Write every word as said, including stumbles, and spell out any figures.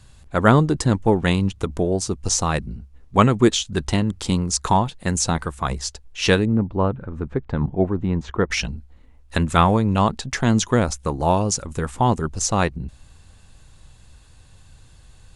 Around the temple ranged the bulls of Poseidon, one of which the ten kings caught and sacrificed, shedding the blood of the victim over the inscription, and vowing not to transgress the laws of their father Poseidon.